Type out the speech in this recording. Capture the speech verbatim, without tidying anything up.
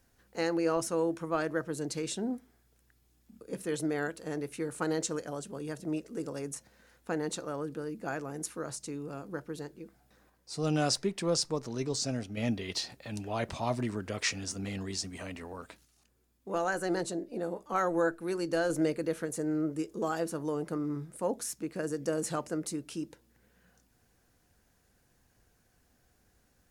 And we also provide representation if there's merit, and if you're financially eligible. You have to meet Legal Aid's financial eligibility guidelines for us to uh, represent you. So then uh, speak to us about the Legal Centre's mandate and why poverty reduction is the main reason behind your work. Well, as I mentioned, you know, our work really does make a difference in the lives of low-income folks because it does help them to keep